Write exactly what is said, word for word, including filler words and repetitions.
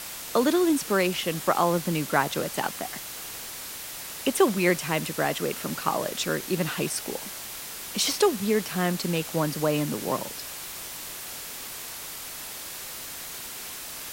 a little inspiration for all of the new graduates out there. It's a weird time to graduate from college or even high school. It's just a weird time to make one's way in the world.